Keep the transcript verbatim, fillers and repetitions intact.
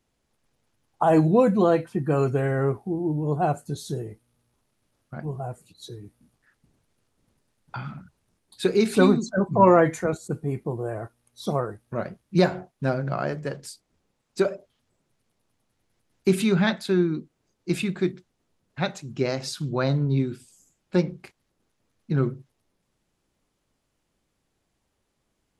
I would like to go there. We'll have to see. Right. We'll have to see. Uh, so if so, you so far, I trust the people there. Sorry. Right. Yeah. No. No. I, that's so. If you had to, if you could, had to guess when you think, you know,